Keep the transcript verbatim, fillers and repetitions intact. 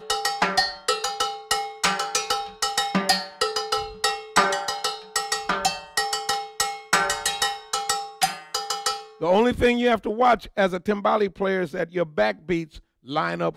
The only thing you have to watch as a timbale player is that your backbeats line up